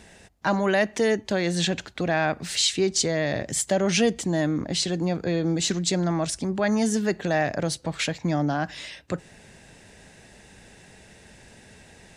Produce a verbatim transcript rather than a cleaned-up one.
Amulety to jest rzecz, która w świecie starożytnym, średnio, śródziemnomorskim była niezwykle rozpowszechniona.